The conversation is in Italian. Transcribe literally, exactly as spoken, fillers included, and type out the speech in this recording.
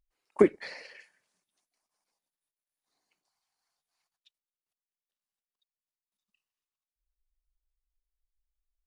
Qui-